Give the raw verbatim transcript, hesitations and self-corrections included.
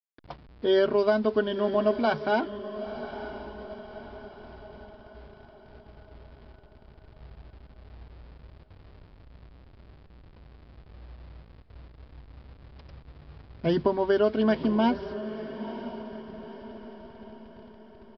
Eh, rodando con el nuevo monoplaza. Ahí podemos ver otra imagen más.